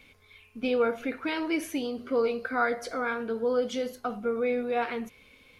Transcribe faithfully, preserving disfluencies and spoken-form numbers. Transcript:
They were frequently seen pulling carts around the villages of Bavaria and